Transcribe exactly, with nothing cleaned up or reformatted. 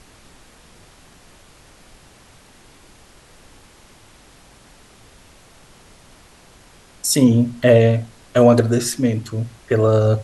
Sim, é, é um agradecimento pela